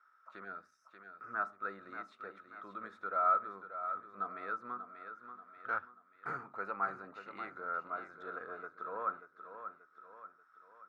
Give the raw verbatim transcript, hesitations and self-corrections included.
Tinha minhas, tinha minhas, minhas playlists, que é tipo tudo misturado, misturado na mesma, na mesma, na mesma. É. Coisa mais antiga, mais de eletrônica.